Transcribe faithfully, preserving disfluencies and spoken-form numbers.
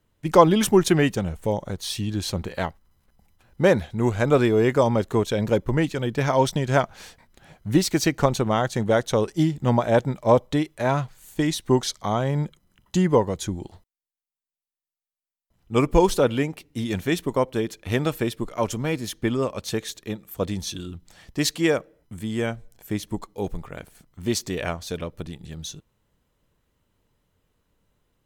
Vi går en lille smule til medierne for at sige det, som det er. Men nu handler det jo ikke om at gå til angreb på medierne i det her afsnit her. Vi skal til content marketing-værktøjet i nummer atten, og det er Facebooks egen debugger-tool. Når du poster et link i en Facebook-update, henter Facebook automatisk billeder og tekst ind fra din side. Det sker via Facebook Open Graph, hvis det er sat op på din hjemmeside.